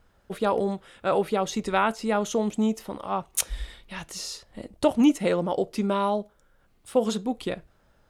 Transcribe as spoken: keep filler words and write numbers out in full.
Of, jou om, uh, of jouw situatie jou soms niet van... Ah, ja, het is uh, toch niet helemaal optimaal volgens het boekje.